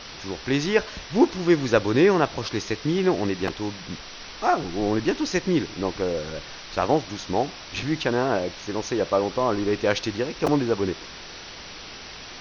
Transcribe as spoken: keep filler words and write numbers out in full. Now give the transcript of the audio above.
toujours plaisir. Vous pouvez vous abonner, on approche les sept mille, on est bientôt... Ah, on est bientôt sept mille, donc euh, ça avance doucement. J'ai vu qu'il y en a un euh, qui s'est lancé il n'y a pas longtemps, lui il a été acheté direct, comment des abonnés.